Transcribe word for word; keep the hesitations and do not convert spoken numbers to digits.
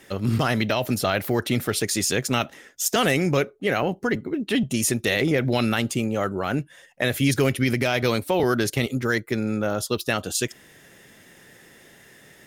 the Miami Dolphin side, fourteen for sixty-six. Not stunning, but, you know, pretty good, decent day. He had one nineteen-yard run. And if he's going to be the guy going forward, as Kenyon Drake and uh, slips down to six.